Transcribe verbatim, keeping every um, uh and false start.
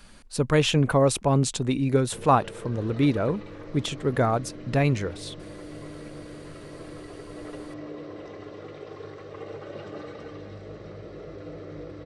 Suppression corresponds to the ego's flight from the libido, which it regards dangerous.